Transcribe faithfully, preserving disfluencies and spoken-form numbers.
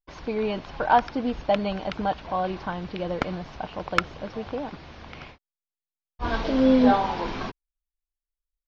experience for us to be spending as much quality time together in this special place as we can. Mm.